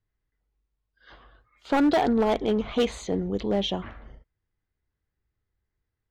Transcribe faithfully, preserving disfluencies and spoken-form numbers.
Thunder and lightning hasten with leisure.